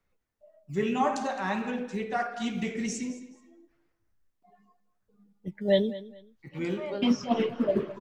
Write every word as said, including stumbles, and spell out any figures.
will not the angle theta keep decreasing? It will. It will. Yes, sir, it will.